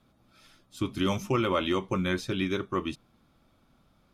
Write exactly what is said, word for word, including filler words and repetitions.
Su triunfo le valió ponerse líder provisional.